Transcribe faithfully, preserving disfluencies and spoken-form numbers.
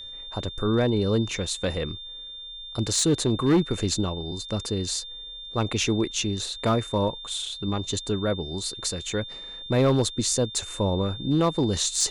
had a perennial interest for him, and a certain group of his novels, that is, Lancashire Witches, Guy Fawkes, The Manchester Rebels, et cetera, may almost be said to form a novelist's